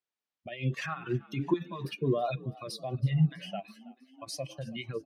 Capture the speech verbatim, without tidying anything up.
Mae ein car yn digwydd bod rhywle o gwmpas fan hyn bellach, os all hynny helpu.